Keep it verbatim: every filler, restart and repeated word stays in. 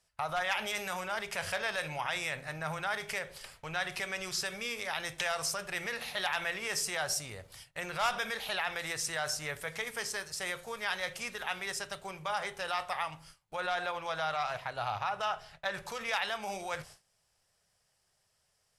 هذا يعني أن هنالك خللا معين، أن هنالك هنالك من يسميه يعني التيار الصدري ملح العملية السياسية. إن غاب ملح العملية السياسية فكيف سيكون يعني أكيد العملية ستكون باهتة لا طعم ولا لون ولا رائحة لها. هذا الكل يعلمه.